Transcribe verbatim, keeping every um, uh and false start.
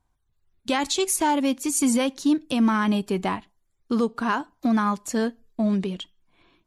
Gerçek serveti size kim emanet eder? Luka on altı on bir.